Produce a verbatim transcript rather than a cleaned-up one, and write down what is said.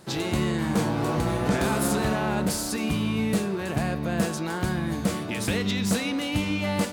I said I'd see you at half past nine. You said you'd see me